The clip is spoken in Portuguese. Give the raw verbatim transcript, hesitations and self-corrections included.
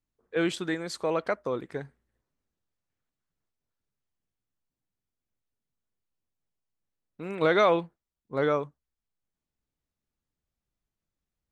Eu estudei numa escola católica. Hum, legal, legal.